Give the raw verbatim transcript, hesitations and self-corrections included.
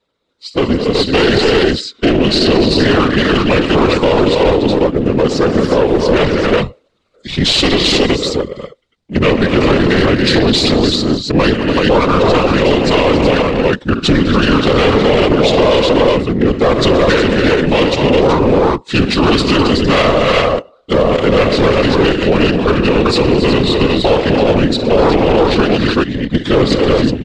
Studies in space. It was so scary. My first thought was, oh, I was fucking, and my second thought was, yeah, he should have, should have said that. You know, because I made my choices. And my, my partner told me all the time, like, you're two, three years ahead of all your stuff, stuff, and that's okay. You get much more, more futuristic than that. Uh, and that's why I think they pointed where to go. Some of those talking points are more tricky, tricky because